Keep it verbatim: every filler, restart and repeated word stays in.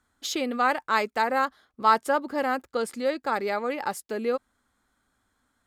शेनवार आयतारा वाचपघरांत कसल्योय कार्यावळी आसतल्यो?